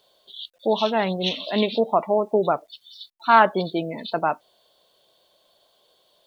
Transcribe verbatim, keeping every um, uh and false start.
กูเข้าใจจริงๆอันนี้กูขอโทษกูแบบพลาดจริงๆอ่ะแต่แบบ